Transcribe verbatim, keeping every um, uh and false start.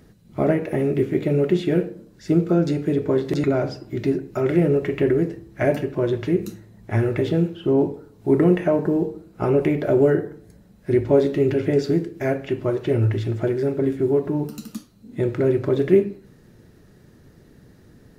Alright, and if you can notice here, simple G P repository class, it is already annotated with add repository annotation. So we don't have to annotate our repository interface with add repository annotation. For example, if you go to employee repository,